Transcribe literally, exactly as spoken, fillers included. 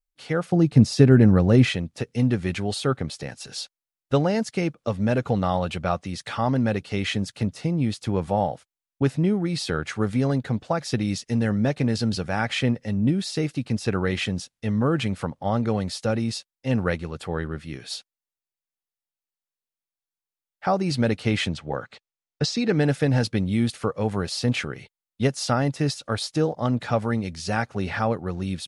carefully considered in relation to individual circumstances. The landscape of medical knowledge about these common medications continues to evolve, with new research revealing complexities in their mechanisms of action and new safety considerations emerging from ongoing studies and regulatory reviews. How these medications work. Acetaminophen has been used for over a century, yet scientists are still uncovering exactly how it relieves